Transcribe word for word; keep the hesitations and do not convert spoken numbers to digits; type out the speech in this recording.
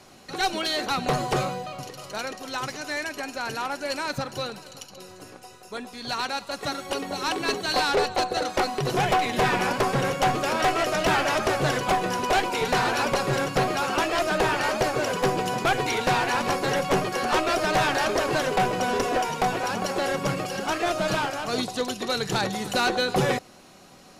त्यामुळे कारण तू लाडकाचा आहे ना त्यांचा लाडाचा आहे ना सरपंच पण ती लाडाचा सरपंच अन्नाचा लाडाचा सरपंच ती लाडाचा सरपंच अन्नाचा लाडाचा सरपंच ती लाडाचा सरपंच अन्नाचा लाडाचा सरपंच ती लाडाचा सरपंच अन्नाचा लाडाचा सरपंच लाडाचा सरपंच अन्नाचा लाडा भविष्य उज्ज्वल खाली साध